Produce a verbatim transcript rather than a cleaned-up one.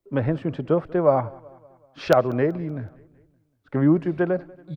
med hensyn til duft, det var Chardonnay-lignende. Skal vi uddybe det lidt?